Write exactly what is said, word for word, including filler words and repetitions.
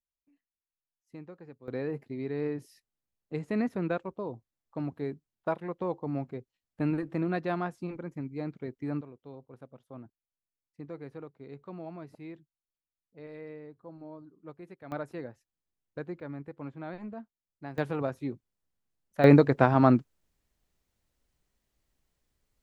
Siento que se podría describir es, es en eso, en darlo todo, como que darlo todo, como que tener, tener una llama siempre encendida dentro de ti, dándolo todo por esa persona. Siento que eso es lo que es como, vamos a decir, eh, como lo que dice cámaras ciegas. Prácticamente pones una venda, lanzarse al vacío, sabiendo que estás amando.